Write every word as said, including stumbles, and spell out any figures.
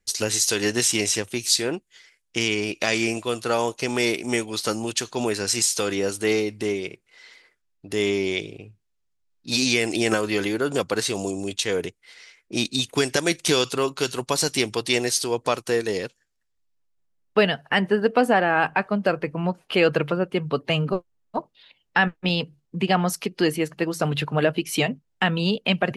las historias de ciencia ficción, eh, ahí he encontrado que me, me gustan mucho como esas historias de, de, de, y, y en, y en audiolibros me ha parecido muy, muy chévere. Y, y cuéntame qué otro, qué otro pasatiempo tienes tú aparte de leer. Bueno, antes de pasar a, a contarte como qué otro pasatiempo tengo, ¿no? A mí, digamos que tú decías que te gusta mucho como la ficción. A mí en